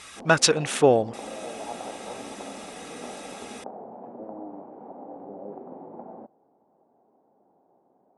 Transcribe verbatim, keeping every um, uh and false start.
Matter and form.